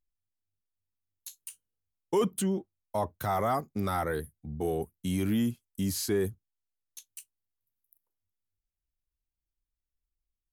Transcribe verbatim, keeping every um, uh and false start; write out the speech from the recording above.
Otu ọkara narị bụ iri ise.